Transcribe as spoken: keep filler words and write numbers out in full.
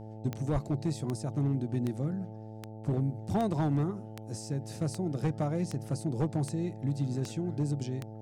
de pouvoir compter sur un certain nombre de bénévoles pour prendre en main cette façon de réparer, cette façon de repenser l'utilisation des objets.